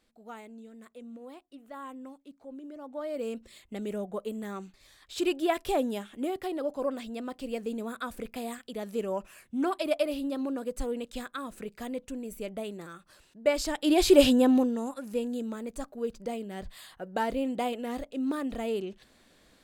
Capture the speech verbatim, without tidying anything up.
Kugayanio na imwe, ithano, ikumi, mirongo iri na mirongo ina. Ciringi ya Kenya nĩ ĩkaine gũkorwo na hinya makĩria thĩinĩ wa Afrika ya irathĩro, no ĩrĩa ĩrĩ hinya mũno gĩtarũ-inĩ kĩa Afrika nĩ Tunisia dinar. Mbeca iria cirĩ hinya mũno thĩ ng'ima nĩ ta Kuwait dinar, Bahrain dinar, Iman rial,